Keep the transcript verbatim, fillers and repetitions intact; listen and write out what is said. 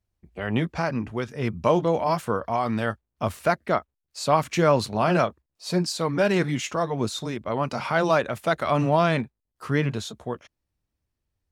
their new patent with a BOGO offer on their Effeka soft gels lineup. Since so many of you struggle with sleep, I want to highlight Effeka Unwind, created to support